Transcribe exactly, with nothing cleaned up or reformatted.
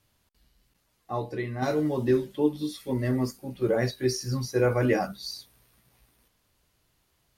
Ao treinar um modelo, todos os fonemas culturais precisam ser avaliados.